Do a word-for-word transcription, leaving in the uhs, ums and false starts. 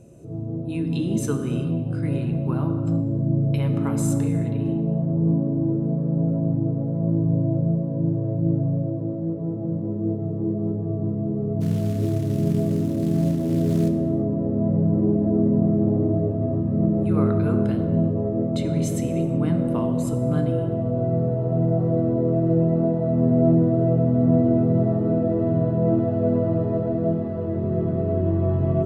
You easily create wealth and prosperity. You are open to receiving windfalls of money.